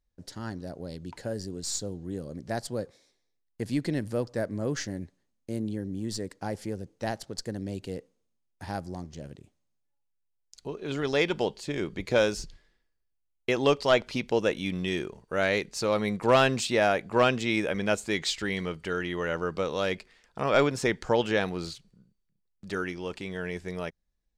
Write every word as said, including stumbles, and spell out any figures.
time that way because it was so real. I mean, that's what, if you can evoke that motion in your music, I feel that that's what's going to make it have longevity. Well, it was relatable too, because it looked like people that you knew, right? So, I mean, grunge, yeah, grungy, I mean, that's the extreme of dirty or whatever, but like, I don't know, I wouldn't say Pearl Jam was dirty looking or anything like